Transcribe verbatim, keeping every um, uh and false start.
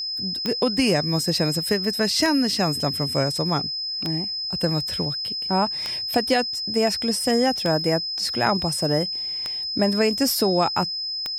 Och det måste jag känna, för vet du vad jag känner känslan från förra sommaren? Nej. Att den var tråkig. Ja, för att jag, det jag skulle säga tror jag det är att du skulle anpassa dig. Men det var inte så att